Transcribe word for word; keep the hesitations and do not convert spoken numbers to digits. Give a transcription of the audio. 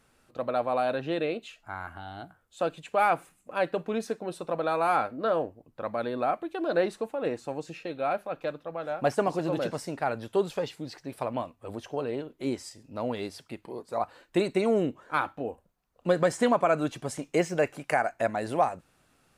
Eu trabalhava lá, era gerente. Aham. Só que, tipo, ah, ah, então por isso você começou a trabalhar lá? Não, eu trabalhei lá porque, mano, é isso que eu falei. É só você chegar e falar, quero trabalhar. Mas tem uma coisa do começa. Tipo assim, cara, de todos os fast foods que tem que falar, mano, eu vou escolher esse, não esse. Porque, pô, sei lá, tem, tem um... Ah, pô. Mas, mas tem uma parada do tipo assim, esse daqui, cara, é mais zoado.